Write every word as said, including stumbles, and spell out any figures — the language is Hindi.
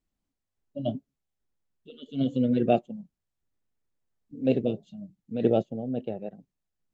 सुनो सुनो सुनो सुनो, मेरी बात सुनो। मेरी बात सुनो। मेरी बात सुनो, मैं क्या कह रहा हूँ।